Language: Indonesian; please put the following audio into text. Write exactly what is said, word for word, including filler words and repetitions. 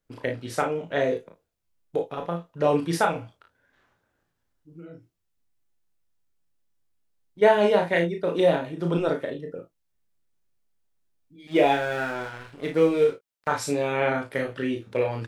kayak pisang eh bo, apa daun pisang. Mhm. Ya ya kayak gitu ya itu bener kayak gitu. Iya itu khasnya Kepri Kepulauan